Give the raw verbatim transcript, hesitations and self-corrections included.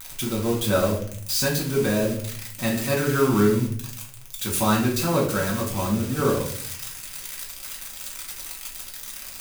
to the hotel, sent him to bed, and entered her room to find a telegram upon the bureau.